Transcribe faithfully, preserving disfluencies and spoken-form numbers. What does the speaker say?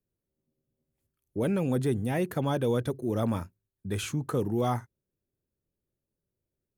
Wannan wajen ya yi kama da wata ƙorama da shukar ruwa